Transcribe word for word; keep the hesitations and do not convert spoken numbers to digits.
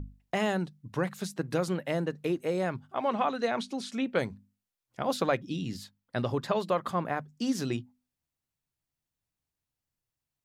And breakfast that doesn't end at eight a.m. I'm on holiday, I'm still sleeping. I also like ease, and the Hotels dot com app easily